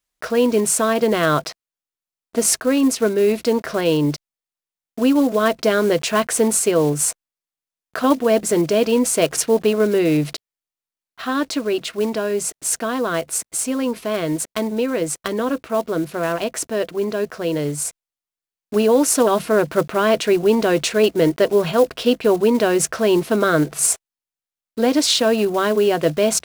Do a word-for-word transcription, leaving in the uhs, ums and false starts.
cleaned inside and out. The screens removed and cleaned. We will wipe down the tracks and sills. Cobwebs and dead insects will be removed. Hard-to-reach windows, skylights, ceiling fans, and mirrors are not a problem for our expert window cleaners. We also offer a proprietary window treatment that will help keep your windows clean for months. Let us show you why we are the best